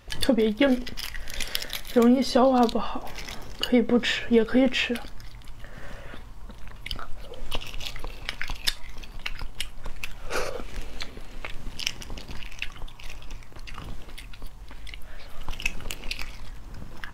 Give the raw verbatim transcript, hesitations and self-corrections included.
特别硬，容易消化不好，可以不吃，也可以吃。